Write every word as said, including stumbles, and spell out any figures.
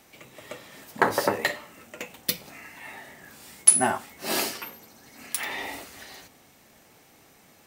Let's see. Now,